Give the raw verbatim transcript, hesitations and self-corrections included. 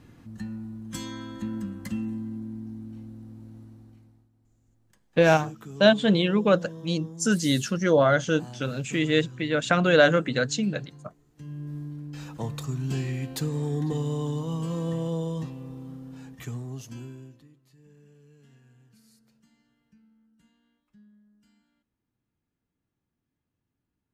对啊，但是你如果的你自己出去玩儿是只能去一些比较相对来说比较近的地方。entre les temps morts, quand je me déteste.